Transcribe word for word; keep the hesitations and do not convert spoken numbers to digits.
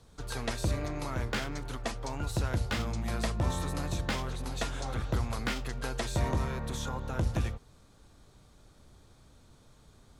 Темно-синий маяками вдруг наполнился огнем. Я забыл, что значит боль, значит боль. Только момент, когда ты силой ушел так далеко.